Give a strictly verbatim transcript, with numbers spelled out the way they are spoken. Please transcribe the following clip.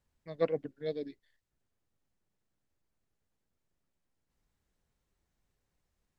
نجرب الرياضة دي.